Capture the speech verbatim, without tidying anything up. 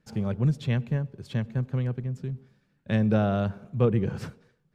asking, like, when is Champ Camp? Is Champ Camp coming up again soon? And uh, Bodhi goes,